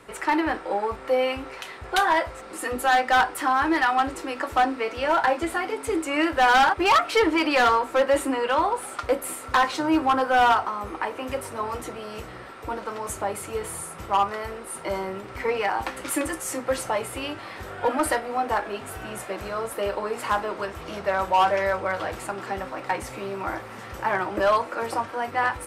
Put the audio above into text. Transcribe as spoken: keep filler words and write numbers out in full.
It's kind of an old thing, but since I got time and I wanted to make a fun video, I decided to do the reaction video for this noodles. It's actually one of the, um, I think it's known to be one of the most spiciest ramens in Korea. Since it's super spicy, almost everyone that makes these videos, they always have it with either water or like some kind of like ice cream or I don't know, milk or something like that.